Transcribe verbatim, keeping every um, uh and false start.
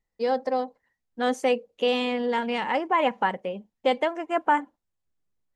y otro, no sé qué en la unidad. Hay varias partes. Te tengo que quepar.